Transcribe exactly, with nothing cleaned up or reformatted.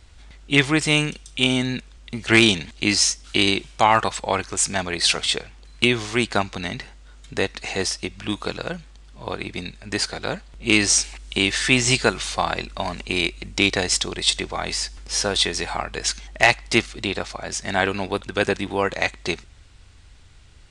Everything in green is a part of Oracle's memory structure. Every component that has a blue color or even this color is a physical file on a data storage device such as a hard disk. Active data files, and I don't know what, whether the word active